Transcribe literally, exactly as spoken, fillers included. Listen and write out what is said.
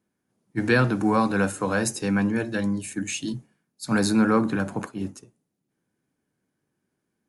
Hubert de Bouhard de La Forest et Emmanuel d'Agny-Fulchi sont les œnologues de la propriété.